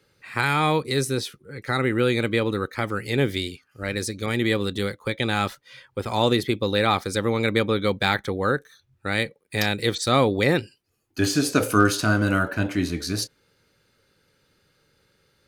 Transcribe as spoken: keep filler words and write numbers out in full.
how is this economy really going to be able to recover in a V, right? Is it going to be able to do it quick enough with all these people laid off? Is everyone going to be able to go back to work, right? And if so, when? This is the first time in our country's existence